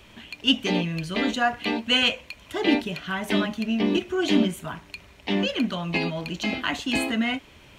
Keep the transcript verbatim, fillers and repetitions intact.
İlk deneyimimiz olacak ve tabii ki her zamanki gibi bir projemiz var. Benim doğum günüm olduğu için her şeyi isteme